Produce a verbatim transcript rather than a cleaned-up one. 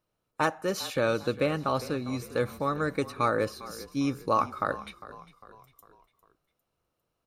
At this show, the band also used their former guitarist Steve Lockhart.